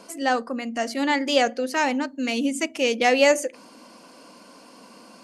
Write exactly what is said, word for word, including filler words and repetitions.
la documentación al día, tú sabes, ¿no? Me dijiste que ya habías